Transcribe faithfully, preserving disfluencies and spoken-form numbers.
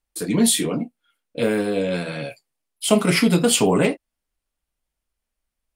dimensioni, eh, sono cresciute da sole